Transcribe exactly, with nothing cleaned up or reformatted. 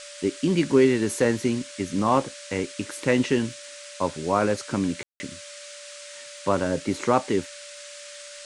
The integrated sensing is not an extension of wireless communication, but a disruptive